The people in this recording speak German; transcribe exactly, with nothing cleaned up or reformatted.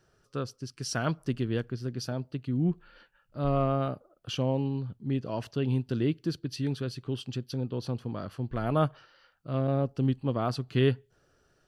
dass das gesamte Gewerk, also der gesamte G U, äh, schon mit Aufträgen hinterlegt ist, beziehungsweise Kostenschätzungen da sind vom, vom Planer, äh, damit man weiß, okay,